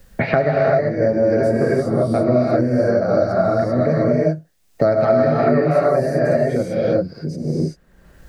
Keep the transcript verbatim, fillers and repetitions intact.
حاجة درست اتعلمها على كمان، فتعلمت حاجة بس